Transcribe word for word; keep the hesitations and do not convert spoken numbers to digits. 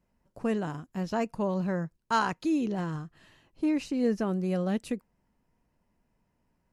Aquila, as I call her, Aquila. Here she is on the electric